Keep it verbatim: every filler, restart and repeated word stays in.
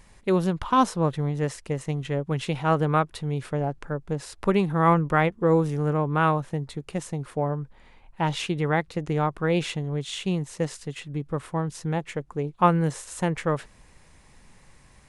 It was impossible to resist kissing Jip when she held him up to me for that purpose, putting her own bright rosy little mouth into kissing form, as she directed the operation, which she insisted should be performed symmetrically on the central